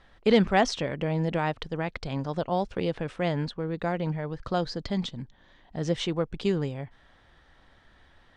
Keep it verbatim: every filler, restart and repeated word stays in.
It impressed her during the drive to the rectangle that all three of her friends were regarding her with close attention, as if she were peculiar.